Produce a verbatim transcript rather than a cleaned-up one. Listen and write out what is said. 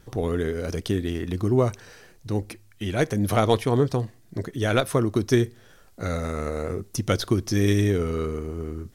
pour les, attaquer les, les Gaulois. Donc, et là, tu as une vraie aventure en même temps. Donc il y a à la fois le côté euh, petit pas de côté, euh,